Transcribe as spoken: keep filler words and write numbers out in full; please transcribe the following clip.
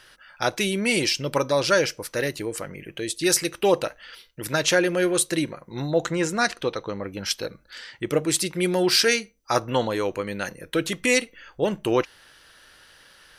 А ты имеешь, но продолжаешь повторять его фамилию. То есть, если кто-то в начале моего стрима мог не знать, кто такой Моргенштерн, и пропустить мимо ушей одно мое упоминание, то теперь он точно...